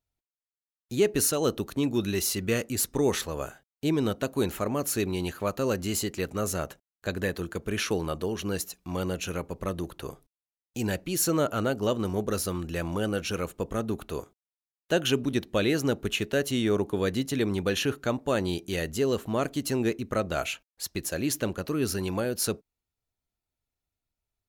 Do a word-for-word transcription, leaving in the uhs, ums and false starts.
Я писал эту книгу для себя из прошлого. Именно такой информации мне не хватало десять лет назад, когда я только пришел на должность менеджера по продукту. И написана она главным образом для менеджеров по продукту. Также будет полезно почитать ее руководителям небольших компаний и отделов маркетинга и продаж, специалистам, которые занимаются